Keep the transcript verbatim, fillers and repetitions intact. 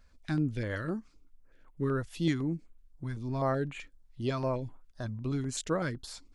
And there were a few with large yellow and blue stripes.